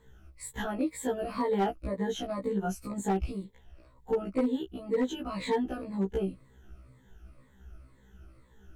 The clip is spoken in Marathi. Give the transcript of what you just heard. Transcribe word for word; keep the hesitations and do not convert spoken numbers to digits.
स्थानिक संग्रहालयात प्रदर्शनातील वस्तूंसाठी कोणतेही इंग्रजी भाषांतर नव्हते.